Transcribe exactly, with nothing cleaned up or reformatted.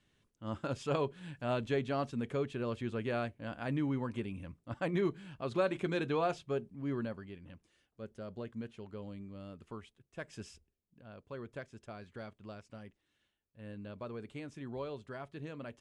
Uh, so uh, Jay Johnson, the coach at L S U, was like, yeah, I, I knew we weren't getting him. I knew I was glad he committed to us, but we were never getting him. But uh, Blake Mitchell going uh, the first Texas uh, player with Texas ties drafted last night. And, uh, by the way, the Kansas City Royals drafted him, and I,